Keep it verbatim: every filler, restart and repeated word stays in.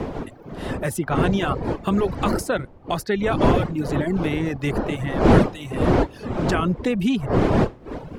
ऐसी कहानियाँ हम लोग अक्सर ऑस्ट्रेलिया और न्यूजीलैंड में देखते हैं, पढ़ते हैं, जानते भी हैं।